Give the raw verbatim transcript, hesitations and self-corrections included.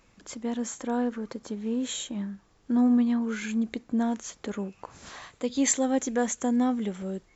тебя расстраивают эти вещи, но у меня уже не пятнадцать рук. Такие слова тебя останавливают.